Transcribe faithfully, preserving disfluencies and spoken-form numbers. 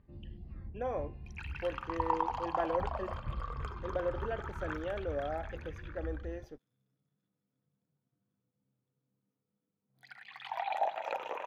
No, porque el valor, el, el valor de la artesanía lo da específicamente eso.